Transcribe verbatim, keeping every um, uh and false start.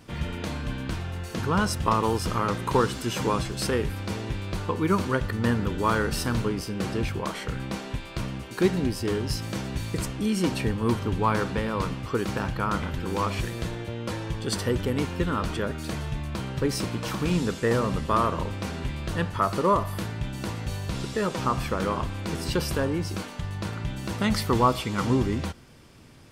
Glass bottles are of course dishwasher safe, but we don't recommend the wire assemblies in the dishwasher. The good news is, it's easy to remove the wire bail and put it back on after washing. Just take any thin object, place it between the bail and the bottle, and pop it off. The bail pops right off. It's just that easy. Thanks for watching our movie.